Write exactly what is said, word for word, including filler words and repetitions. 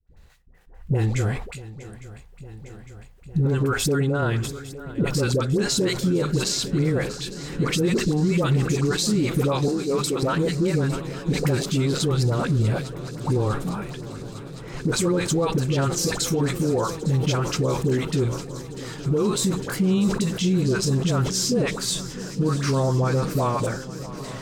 and drink. And then verse thirty-nine, it says, but this spake he of the Spirit, which they that believe on him should receive, for the Holy Ghost was not yet given, because Jesus was not yet glorified. This relates well to John six forty-four and John twelve thirty-two. Those who came to Jesus in John six were drawn by the Father.